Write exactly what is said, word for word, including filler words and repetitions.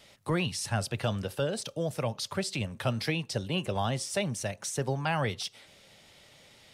Greece has become the first Orthodox Christian country to legalise same-sex civil marriage.